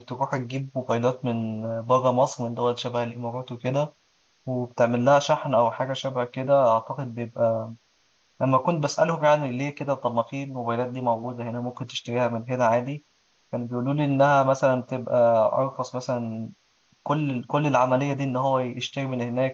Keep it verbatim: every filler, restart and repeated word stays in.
تروح تجيب موبايلات من بره مصر، من دول شبه الإمارات وكده، وبتعمل لها شحن أو حاجة شبه كده. أعتقد بيبقى لما كنت بسألهم يعني ليه كده، طب ما في الموبايلات دي موجودة هنا ممكن تشتريها من هنا عادي، كانوا بيقولوا لي إنها مثلا تبقى أرخص مثلا. كل كل العملية دي إن هو يشتري من هناك